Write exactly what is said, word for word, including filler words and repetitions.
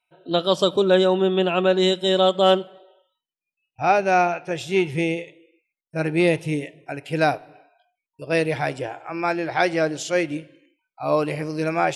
نقص كل يوم من عمله قيراطان. هذا تشديد في تربية الكلاب بغير حاجة. أما للحاجة للصيد أو لحفظ الماشية